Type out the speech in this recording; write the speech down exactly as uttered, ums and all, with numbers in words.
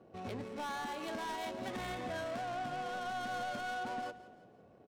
in the firelight.